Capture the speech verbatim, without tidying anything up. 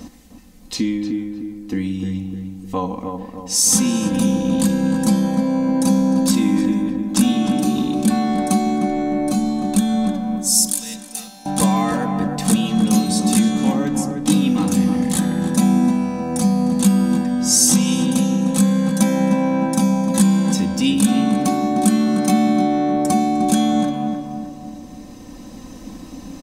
two, three, four. C to D. Split a bar between those two chords, E minor. C to D.